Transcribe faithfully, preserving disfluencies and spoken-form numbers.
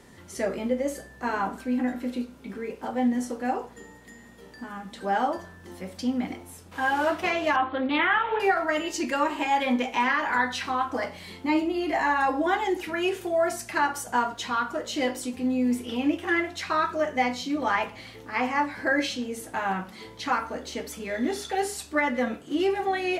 So into this uh, three hundred fifty degree oven this will go, uh, twelve to fifteen minutes. Okay y'all, so now we are ready to go ahead and to add our chocolate. Now you need uh, one and three fourths cups of chocolate chips. You can use any kind of chocolate that you like. I have Hershey's uh, chocolate chips here. I'm just going to spread them evenly